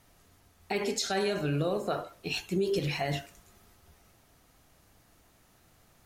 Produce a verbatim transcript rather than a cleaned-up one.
Akka ttxayab luḍ, iḥettem-ik lḥal.